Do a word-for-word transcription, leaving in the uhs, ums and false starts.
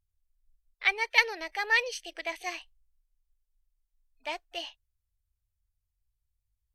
あなたの仲間にしてください。だって、